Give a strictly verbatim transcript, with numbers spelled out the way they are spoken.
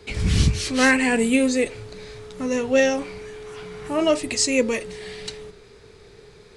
learn how to use it all that well. I don't know if you can see it, but